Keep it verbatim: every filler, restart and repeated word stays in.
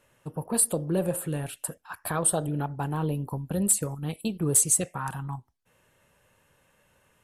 Dopo questo breve flirt, a causa di una banale incomprensione, i due si separano.